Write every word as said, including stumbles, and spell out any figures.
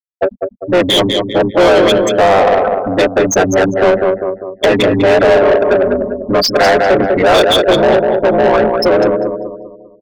de mi punto de vista de pensamiento, el dinero nos trae felicidad como, como esto.